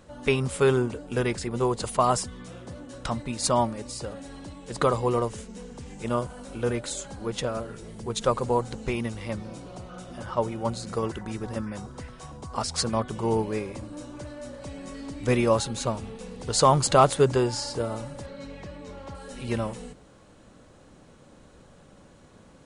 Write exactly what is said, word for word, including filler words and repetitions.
pain-filled lyrics. Even though it's a fast, thumpy song, it's uh, it's got a whole lot of, you know, lyrics which are which talk about the pain in him and how he wants his girl to be with him and asks her not to go away. Very awesome song. The song starts with this, uh, you know,